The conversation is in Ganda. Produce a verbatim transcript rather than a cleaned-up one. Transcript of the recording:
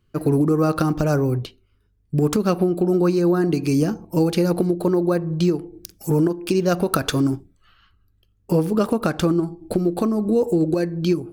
ku luguudo lwa Kampala Road bw'otuuka ku nkulungo y'ewandegeya otera ku mukono gwa ddyo olwo n'okkirirako katono ovugako katono ku mukono gwo ogwa ddyo